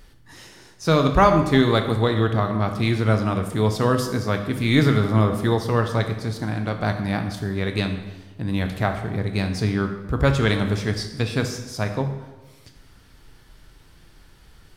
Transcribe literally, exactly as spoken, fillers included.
So the problem too, like with what you were talking about, to use it as another fuel source is like, if you use it as another fuel source, like it's just going to end up back in the atmosphere yet again, and then you have to capture it yet again. So you're perpetuating a vicious, vicious cycle.